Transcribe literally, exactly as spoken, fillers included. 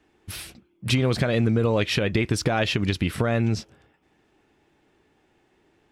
Gina was kind of in the middle, like, should I date this guy? Should we just be friends?